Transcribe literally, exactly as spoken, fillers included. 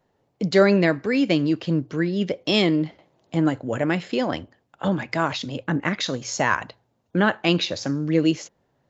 during their breathing, you can breathe in and like, what am I feeling? Oh my gosh, mate, I'm actually sad. I'm not anxious. I'm really sad.